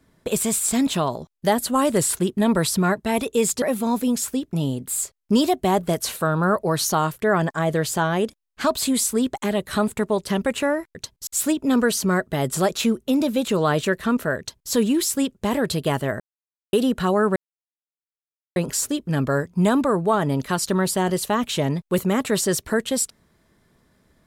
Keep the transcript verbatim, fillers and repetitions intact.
is essential. That's why the Sleep Number Smart Bed is for evolving sleep needs. Need a bed that's firmer or softer on either side? Helps you sleep at a comfortable temperature? Sleep Number Smart Beds let you individualize your comfort, so you sleep better together. J D Power ranks Sleep Number number one in customer satisfaction with mattresses purchased